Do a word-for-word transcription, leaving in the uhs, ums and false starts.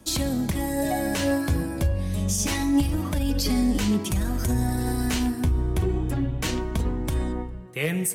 首歌想念汇成一条河。